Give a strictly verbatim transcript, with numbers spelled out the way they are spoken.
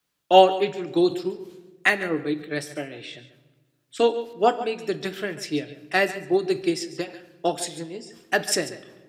or it will go through anaerobic respiration. So, what makes the difference here? As in both the cases, the oxygen is absent.